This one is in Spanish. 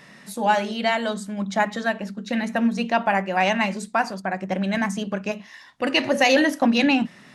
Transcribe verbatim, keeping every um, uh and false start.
persuadir a los muchachos a que escuchen esta música para que vayan a esos pasos, para que terminen así, porque, porque pues a ellos les conviene.